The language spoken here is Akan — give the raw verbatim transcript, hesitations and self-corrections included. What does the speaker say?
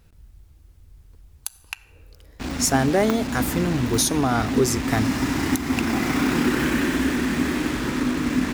Sandan afe no mu bosom a odzi kan.